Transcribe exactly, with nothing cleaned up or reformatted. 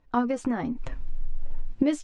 August ninth. Miss